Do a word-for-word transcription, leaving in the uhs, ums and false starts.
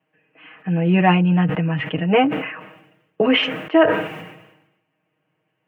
あの由来になってますけどね。押しちゃ